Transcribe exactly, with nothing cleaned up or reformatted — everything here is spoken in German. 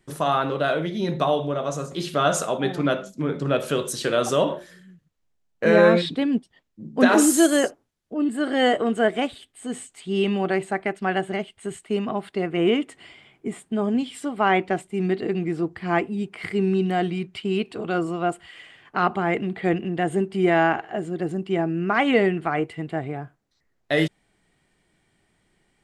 fahren oder irgendwie gegen einen Baum oder was weiß ich was, auch mit Ja. hundert, mit hundertvierzig oder so. Ja, Äh, stimmt. Und unsere, das, unsere, unser Rechtssystem oder ich sage jetzt mal das Rechtssystem auf der Welt ist noch nicht so weit, dass die mit irgendwie so K I-Kriminalität oder sowas arbeiten könnten. Da sind die ja, also da sind die ja meilenweit hinterher.